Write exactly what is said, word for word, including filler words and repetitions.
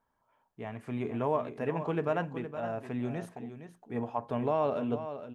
يعني في اليو... اللي هو يعني اللي تقريبا هو كل بلد تقريبا كل بيبقى بلد في بيبقى في اليونسكو اليونسكو بيبقوا حاطين بيبقوا لها حاطين ال- لها